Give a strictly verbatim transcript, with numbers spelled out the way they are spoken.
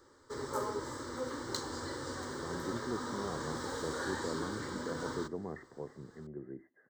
Sein dunkles Haar war etwas so lang, und er hatte Sommersprossen im Gesicht.